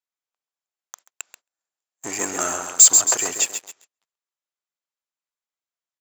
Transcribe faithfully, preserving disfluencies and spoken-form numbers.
вина смотреть